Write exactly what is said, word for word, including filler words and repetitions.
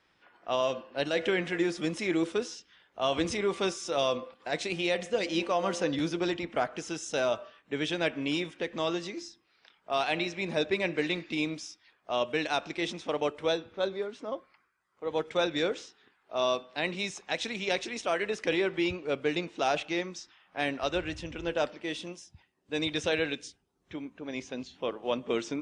Uh, I'd like to introduce Vincy Rufus. Uh, Vincy Rufus, um, actually he heads the e-commerce and usability practices uh, division at Neve Technologies. Uh, and he's been helping and building teams uh, build applications for about twelve, twelve years now. For about twelve years. Uh, and he's actually, he actually started his career being uh, building Flash games and other rich internet applications. Then he decided it's too, too many cents for one person.